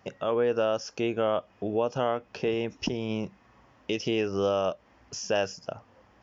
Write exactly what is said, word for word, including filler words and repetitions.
With skiing water camping it is best.